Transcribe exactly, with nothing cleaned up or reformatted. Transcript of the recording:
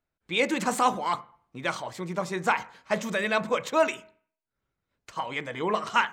别对他撒谎！你的好兄弟到现在还住在那辆破车里。讨厌的流浪汉！